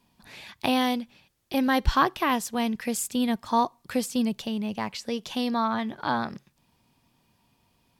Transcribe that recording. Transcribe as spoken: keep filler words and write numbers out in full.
And in my podcast, when Christina call, Christina Koenig actually came on, um,